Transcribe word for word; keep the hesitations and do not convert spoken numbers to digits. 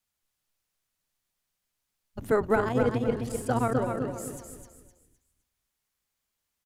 A variety of sorrows.